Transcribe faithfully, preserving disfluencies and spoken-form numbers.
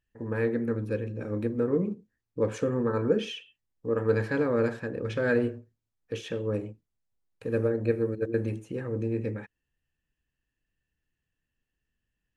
ومعايا جبنة موتزاريلا أو جبنة رومي، وأبشرهم على الوش، وأروح مدخلها وأدخل وأشغل إيه الشواية. كده بقى الجبنة الموتزاريلا دي تسيح ودي تبقى